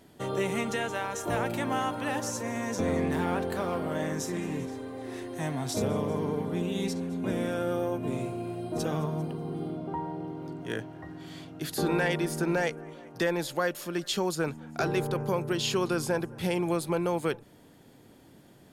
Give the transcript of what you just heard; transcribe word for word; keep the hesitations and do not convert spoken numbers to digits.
The angels are stacking my blessings in hard currencies, and my stories will be told. Yeah, if tonight is the night, then it's rightfully chosen. I lift upon great shoulders and the pain was maneuvered.